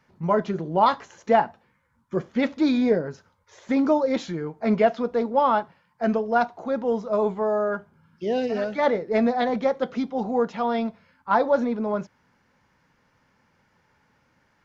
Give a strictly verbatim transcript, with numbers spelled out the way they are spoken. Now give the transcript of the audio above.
marches lockstep for fifty years, single issue, and gets what they want, and the left quibbles over, yeah, yeah. I get it. And, and I get the people who are telling, I wasn't even the ones